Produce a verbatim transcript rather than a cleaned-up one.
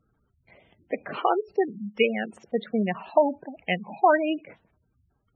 The constant dance between hope and heartache,